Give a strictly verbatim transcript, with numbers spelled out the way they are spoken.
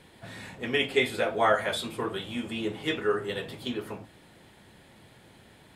In many cases, that wire has some sort of a U V inhibitor in it to keep it from